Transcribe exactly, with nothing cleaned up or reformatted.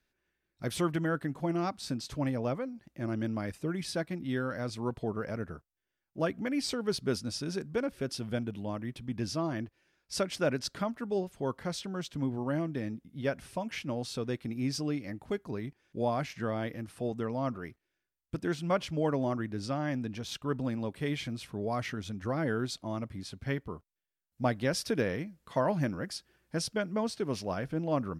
I've served American Coin Ops since twenty eleven, and I'm in my thirty-second year as a reporter-editor. Like many service businesses, it benefits a vended laundry to be designed such that it's comfortable for customers to move around in, yet functional so they can easily and quickly wash, dry, and fold their laundry. But there's much more to laundry design than just scribbling locations for washers and dryers on a piece of paper. My guest today, Carl Hendricks, has spent most of his life in laundromats.